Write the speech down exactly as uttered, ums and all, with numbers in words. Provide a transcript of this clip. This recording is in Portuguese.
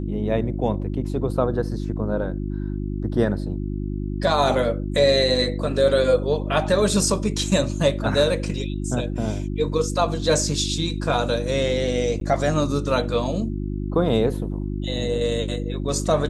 E aí me conta, o que que você gostava de assistir quando era pequeno, assim? Cara, é, quando eu era. o- Até hoje eu sou pequeno, né? Quando eu era criança, eu gostava de assistir, cara, é, Caverna do Dragão. Conheço, pô. Conheço. É, eu gostava